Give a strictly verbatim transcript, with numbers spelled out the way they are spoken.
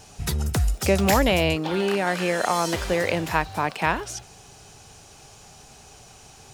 Good morning. We are here on the Clear Impact Podcast.